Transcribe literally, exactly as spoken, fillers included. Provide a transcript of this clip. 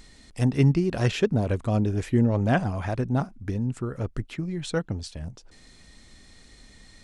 And indeed, I should not have gone to the funeral now had it not been for a peculiar circumstance.